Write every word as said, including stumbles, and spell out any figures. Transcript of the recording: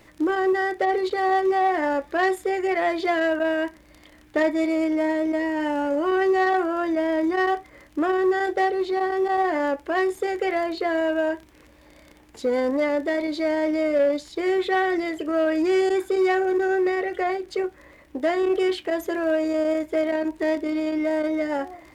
Mana darjala pasigra java, tadrilala, ola ola la. Mana darjala pasigra java. Ченя даржали, шижали сгои, сиявну нергачу, дангишка срои, церам тадри ля-ля.